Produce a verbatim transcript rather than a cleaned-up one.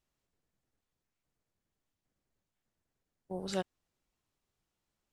O sea,